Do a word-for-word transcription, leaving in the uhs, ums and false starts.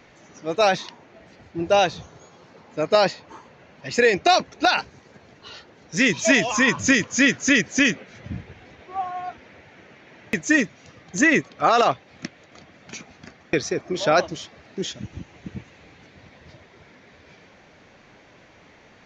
سبعطاش ثمنطاش تسعطاش عشرين طب طلع زيد زيد زيد زيد زيد زيد زيد زيد زيد زيد هلا سير سير تمشى تمشى تمشى